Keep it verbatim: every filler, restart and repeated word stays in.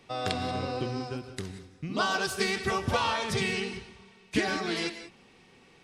Modesty, propriety, carry it.